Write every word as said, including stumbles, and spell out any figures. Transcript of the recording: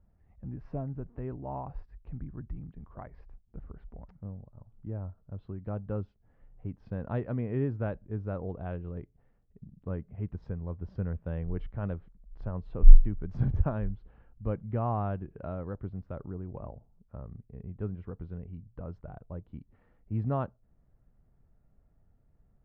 and the sons that they lost can be redeemed in Christ, the firstborn. Oh wow, yeah, absolutely. God does hate sin. I, I mean, it is that is that old adage like like hate the sin, love the sinner thing, which kind of sounds so stupid sometimes, but God uh, represents that really well. Um, he doesn't just represent it; he does that. Like he he's not